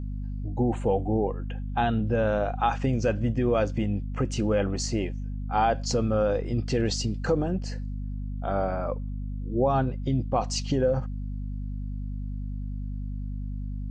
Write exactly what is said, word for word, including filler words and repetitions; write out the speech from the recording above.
Go for Gold. And uh, I think that video has been pretty well received. I had some uh, interesting comment, uh, one in particular